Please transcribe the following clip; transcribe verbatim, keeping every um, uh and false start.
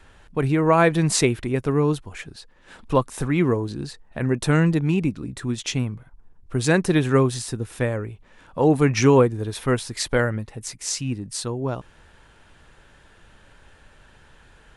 But he arrived in safety at the rose-bushes, plucked three roses, and returned immediately to his chamber, presented his roses to the fairy, overjoyed that his first experiment had succeeded so well.